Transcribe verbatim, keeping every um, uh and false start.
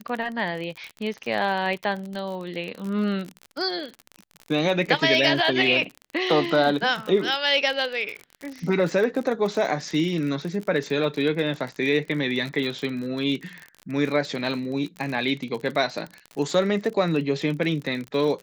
con a nadie. Y es que, ay, tan noble. Mm, mm, Tengan de no me cachetear digas enseguida. así. Total. No, Ey, no me digas así. pero ¿sabes qué otra cosa así? No sé si es parecido a lo tuyo que me fastidia y es que me digan que yo soy muy, muy racional, muy analítico. ¿Qué pasa? Usualmente cuando yo siempre intento